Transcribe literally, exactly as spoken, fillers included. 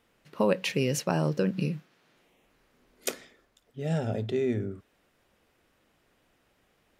poetry as well, don't you? Yeah, I do.